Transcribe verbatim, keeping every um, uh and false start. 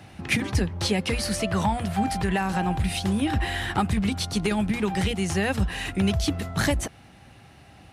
Culte qui accueille sous ses grandes voûtes de l'art à n'en plus finir, un public qui déambule au gré des œuvres, une équipe prête